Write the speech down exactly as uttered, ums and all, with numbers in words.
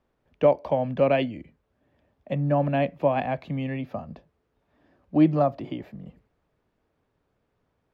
dot com dot a u and nominate via our community fund. We'd love to hear from you.